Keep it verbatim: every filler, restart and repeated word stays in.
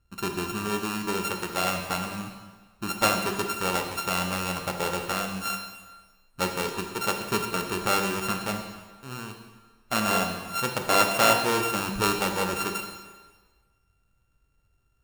Dice que es muy debido a que cada fan is found to get the family and a couple other friends. Like a it's a couple kids birthday party or something. Mm. And uh, hit the boss classes and plays like other kids.